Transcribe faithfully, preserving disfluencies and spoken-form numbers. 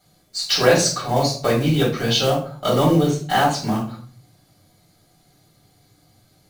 Stress caused by media pressure along with asthma